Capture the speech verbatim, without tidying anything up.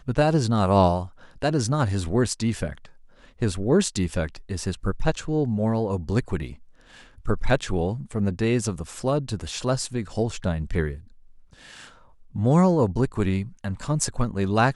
But that is not all. That is not his worst defect. His worst defect is his perpetual moral obliquity, perpetual from the days of the flood to the Schleswig-Holstein period. Moral obliquity and consequently lack